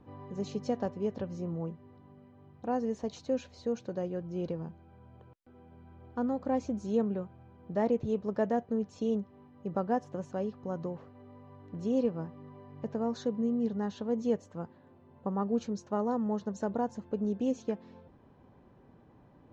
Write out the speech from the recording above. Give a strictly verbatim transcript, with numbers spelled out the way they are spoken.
защитят от ветров зимой. Разве сочтешь все, что дает дерево? Оно красит землю, дарит ей благодатную тень и богатство своих плодов. Дерево – это волшебный мир нашего детства. По могучим стволам можно взобраться в поднебесье